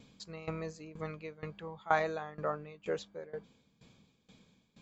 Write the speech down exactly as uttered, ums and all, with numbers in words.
Its name is even given to highland or nature spirit.